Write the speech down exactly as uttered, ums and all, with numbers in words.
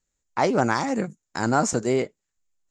ايوه انا عارف، انا اقصد ايه.